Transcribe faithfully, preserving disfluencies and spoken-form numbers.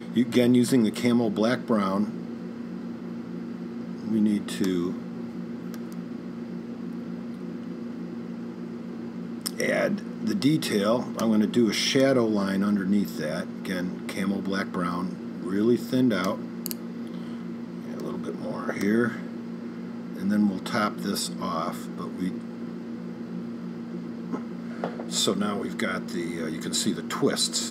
Again, using the Camo Black Brown, we need to add the detail. I'm going to do a shadow line underneath that. Again, Camo Black Brown, really thinned out. A little bit more here. And then we'll top this off. But we So now we've got the, uh, you can see the twists